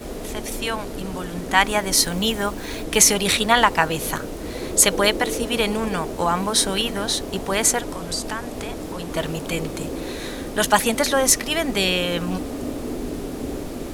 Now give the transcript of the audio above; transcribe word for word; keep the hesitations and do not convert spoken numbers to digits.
Percepción involuntaria de sonido que se origina en la cabeza. Se puede percibir en uno o ambos oídos y puede ser constante o intermitente. Los pacientes lo describen de